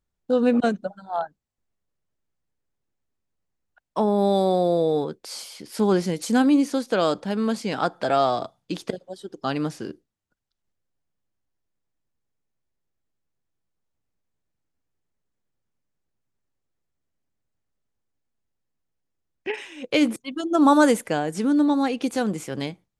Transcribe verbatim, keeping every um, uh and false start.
说明白的話。おー、ちそうですね。ちなみにそしたらタイムマシンあったら行きたい場所とかあります？え、自分のままですか？自分のまま行けちゃうんですよね。